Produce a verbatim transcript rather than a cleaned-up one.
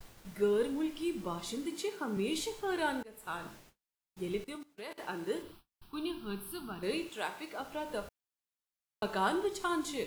غٲر مُلکی باشنٛدٕ چھِ ہمیشہِ حٲران گژھان ییٚلہِ تِم پرٛٮ۪تھ اندٕ کُنہِ حٲدثہٕ ورٲے ٹریفک افراتفری پکان وٕچھان چھِ۔